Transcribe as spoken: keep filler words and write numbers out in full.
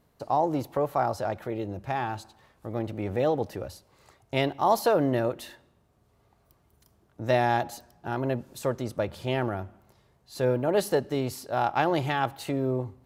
All these profiles that I created in the past are going to be available to us. And also note that I'm going to sort these by camera. So notice that these, uh, I only have two